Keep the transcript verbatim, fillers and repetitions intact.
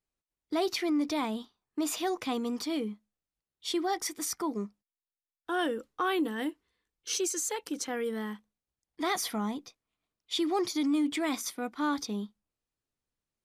Later in the day, Miss Hill came in too. She works at the school. Oh, I know. She's a secretary there. That's right. She wanted a new dress for a party.